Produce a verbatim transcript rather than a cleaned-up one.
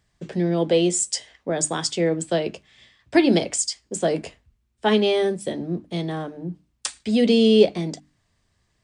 entrepreneurial based, whereas last year it was like pretty mixed. It was like finance and, and um, beauty and